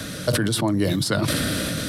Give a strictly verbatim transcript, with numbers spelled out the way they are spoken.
after just one game. So.